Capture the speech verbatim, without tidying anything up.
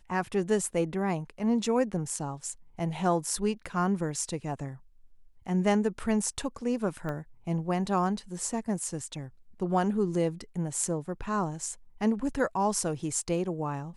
After this they drank and enjoyed themselves, and held sweet converse together. And then the prince took leave of her, and went on to the second sister, the one who lived in the silver palace, and with her also he stayed a while,